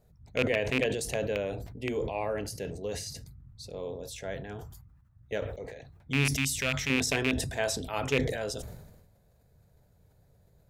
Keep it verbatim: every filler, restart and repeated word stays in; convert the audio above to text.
Okay, I think I just had to do R instead of list. So let's try it now. Yep, okay. Use destructuring assignment to pass an object as a